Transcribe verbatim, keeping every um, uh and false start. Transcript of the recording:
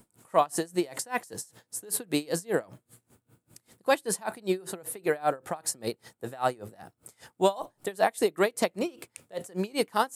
crosses the x-axis. So this would be a zero. The question is, how can you sort of figure out or approximate the value of that? Well, there's actually a great technique that's a media concept